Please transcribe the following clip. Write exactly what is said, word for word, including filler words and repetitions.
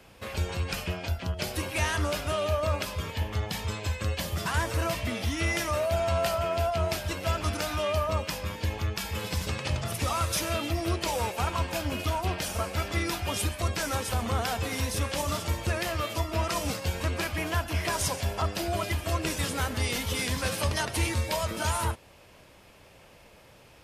Τι κάνω εδώ, άνθρωποι γύρω, κοιτάν τον τρελό. Φτιάξε μου το φάρμακο μου το, μα πρέπει οπωσδήποτε να σταματήσει ο πόνος. Θέλω το μωρό μου, δεν πρέπει να τη χάσω. Ακούω τη φωνή της να αντίχει μες στο μια τίποτα.